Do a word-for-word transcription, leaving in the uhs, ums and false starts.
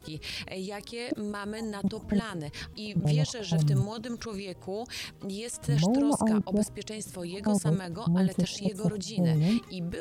jakie mamy na to plany. I wierzę, że w tym młodym człowieku jest też troska o bezpieczeństwo jego samego, ale też jego rodziny. I